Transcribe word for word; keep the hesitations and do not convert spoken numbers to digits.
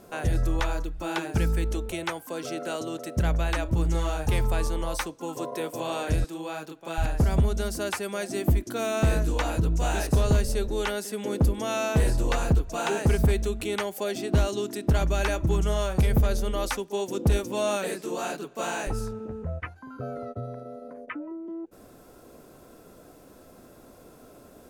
Eduardo Paz, prefeito que não foge da luta e trabalha por nós. Quem faz o nosso povo ter voz. Eduardo Paz, pra mudança ser mais eficaz. Eduardo Paz, escolas, segurança e muito mais. Eduardo Paz, o prefeito que não foge da luta e trabalha por nós. Quem faz o nosso povo ter voz. Eduardo Paz.